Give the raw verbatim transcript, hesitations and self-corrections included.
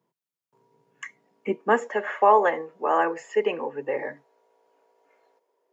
It must have fallen while I was sitting over there.